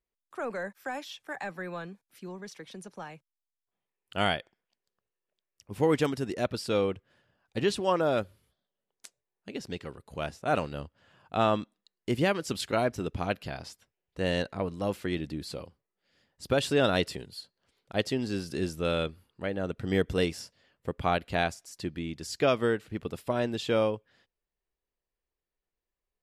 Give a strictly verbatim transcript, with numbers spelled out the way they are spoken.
Kroger, fresh for everyone. Fuel restrictions apply. All right. Before we jump into the episode, I just want to, I guess, make a request. I don't know. Um, if you haven't subscribed to the podcast, then I would love for you to do so, especially on iTunes. iTunes is, is the right now the premier place for podcasts to be discovered, for people to find the show.